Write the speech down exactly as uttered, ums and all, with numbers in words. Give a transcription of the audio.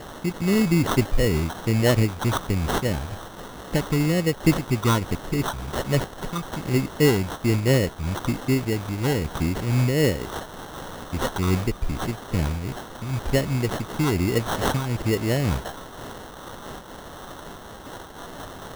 It may be supposed from what has just been said that the love of physical gratification must constantly urge the American to irregularities and murder, disturb the peace of families, and threaten the security of society at large.